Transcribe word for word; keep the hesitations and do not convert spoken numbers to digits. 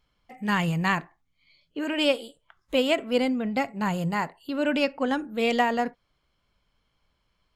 நாயனார். இவருடைய பெயர் விரண்முண்ட நாயனார். இவருடைய குலம் வேளாளர்